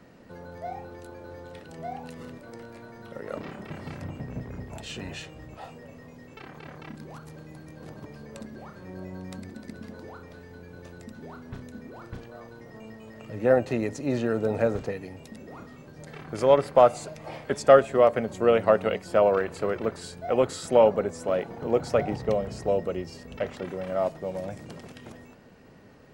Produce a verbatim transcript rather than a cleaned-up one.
There we go. Sheesh. I guarantee it's easier than hesitating. There's a lot of spots, it starts you off and it's really hard to accelerate, so it looks it looks slow, but it's like, it looks like he's going slow, but he's actually doing it optimally.